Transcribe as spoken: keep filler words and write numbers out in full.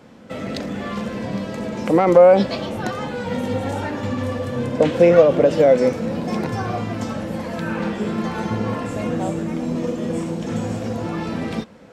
Come on, boy. Complejo los precios aquí.